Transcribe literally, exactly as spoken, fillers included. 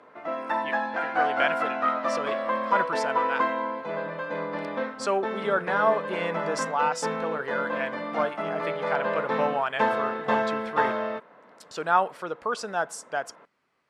you, it really benefited me. So one hundred percent on that. So we are now in this last pillar here, and well, I think you kind of put a bow on it for one, two, three. So now for the person that's that's